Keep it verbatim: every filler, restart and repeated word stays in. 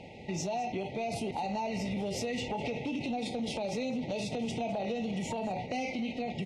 Eu peço a análise de vocês, porque tudo que nós estamos fazendo, nós estamos trabalhando de forma técnica, de